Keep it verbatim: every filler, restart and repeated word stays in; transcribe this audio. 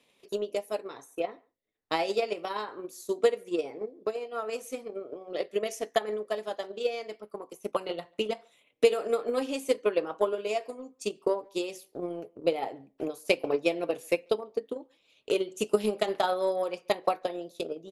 química y farmacia. A ella le va súper bien. Bueno, a veces mm, el primer certamen nunca les va tan bien, después como que se ponen las pilas, pero no, no es ese el problema. Pololea con un chico que es un, verá, no sé, como el yerno perfecto, ponte tú. El chico es encantador, está en cuarto año de ingeniería,